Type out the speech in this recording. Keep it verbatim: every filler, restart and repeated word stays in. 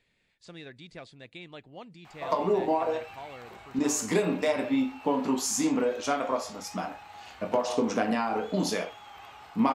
some of the other details from that game. Like one detail. Ao meu Mora, nesse grande derby contra o Sesimbra já na próxima semana. Aposto que vamos ganhar um zero.